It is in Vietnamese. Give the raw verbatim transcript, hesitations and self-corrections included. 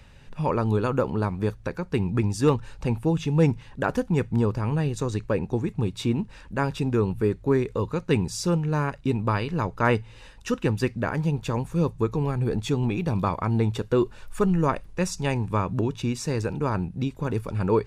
Họ là người lao động làm việc tại các tỉnh Bình Dương, Thành phố Hồ Chí Minh đã thất nghiệp nhiều tháng nay do dịch bệnh covid mười chín, đang trên đường về quê ở các tỉnh Sơn La, Yên Bái, Lào Cai. Chốt kiểm dịch đã nhanh chóng phối hợp với Công an huyện Chương Mỹ đảm bảo an ninh trật tự, phân loại, test nhanh và bố trí xe dẫn đoàn đi qua địa phận Hà Nội